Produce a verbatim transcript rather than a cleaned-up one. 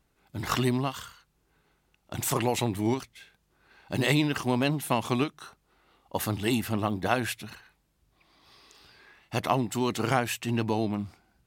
Een glimlach, een verlossend woord, een enig moment van geluk of een leven lang duister. Het antwoord ruist in de bomen,